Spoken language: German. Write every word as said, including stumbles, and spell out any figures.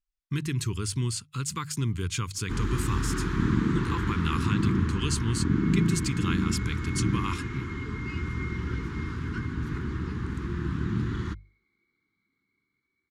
mit dem Tourismus als wachsendem Wirtschaftssektor befasst. Und auch beim nachhaltigen Tourismus gibt es die drei Aspekte zu beachten.